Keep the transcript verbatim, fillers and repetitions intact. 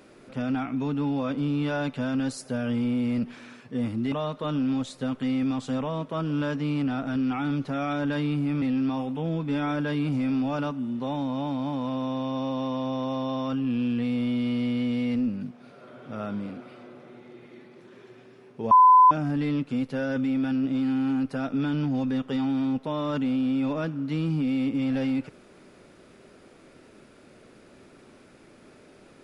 نعبد وإياك نستعين اهدنا الصراط المستقيم صراط الذين أنعمت عليهم المغضوب عليهم ولا الضالين آمين. وأهل الكتاب من إن تأمنه بقنطار يؤديه إليك